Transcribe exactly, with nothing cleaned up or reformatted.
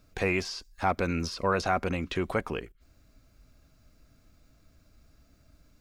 pace happens or is happening too quickly.